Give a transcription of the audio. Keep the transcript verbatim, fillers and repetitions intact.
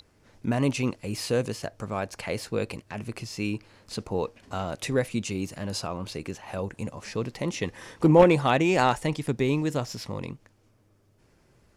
managing a service that provides casework and advocacy support uh, to refugees and asylum seekers held in offshore detention. Good morning, Heidi. Uh, thank you for being with us this morning.